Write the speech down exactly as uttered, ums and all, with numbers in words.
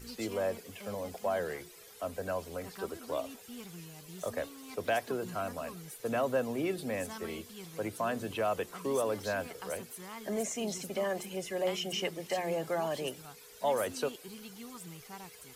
C-led internal inquiry on Bennell's links to the club. Okay, so back to the timeline. Bennell then leaves Man City, but he finds a job at Crewe Alexandra, right? And this seems to be down to his relationship with Dario Gradi. All right, so